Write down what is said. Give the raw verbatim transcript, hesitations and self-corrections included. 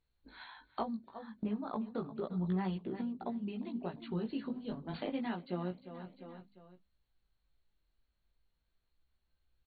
Ông, nếu mà ông tưởng tượng một ngày tự dưng ông biến thành quả chuối thì không hiểu nó sẽ thế nào trời.